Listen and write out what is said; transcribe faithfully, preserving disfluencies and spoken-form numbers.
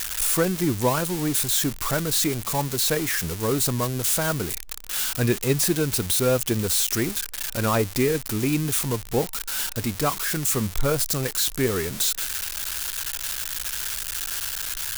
Friendly rivalry for supremacy and conversation arose among the family, and an incident observed in the street, an idea gleaned from a book, a deduction from personal experience,